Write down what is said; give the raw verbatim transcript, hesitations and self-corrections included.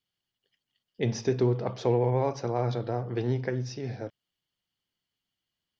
Institut absolvovala celá řada vynikajících her.